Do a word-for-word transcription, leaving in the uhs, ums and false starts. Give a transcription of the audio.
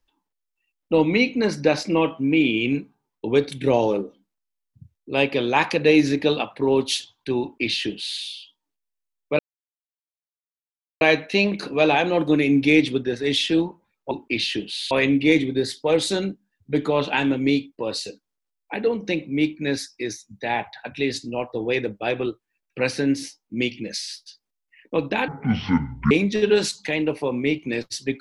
Now, meekness does not mean withdrawal, like a lackadaisical approach to issues. But I think, well, I'm not going to engage with this issue or issues or engage with this person because I'm a meek person. I don't think meekness is that, at least not the way the Bible presents meekness. Now, that is a dangerous kind of a meekness because